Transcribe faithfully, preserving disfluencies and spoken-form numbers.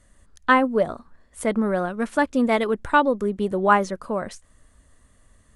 I will, said Marilla, reflecting that it would probably be the wiser course.